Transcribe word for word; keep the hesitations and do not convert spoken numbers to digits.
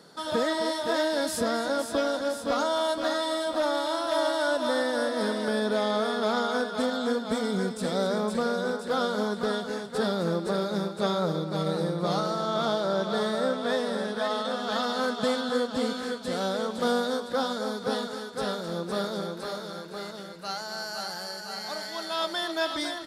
सब पाने वाले मेरा दिल भी चमका दे, चमकाने वाले मेरा दिल भी चमका दे, चमकाने वाले। और गुलाम नबी